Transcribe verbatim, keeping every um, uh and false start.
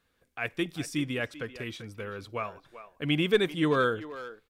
I think you I see think the you expectations see the there as well. as well. I mean, even if I mean, you were, you were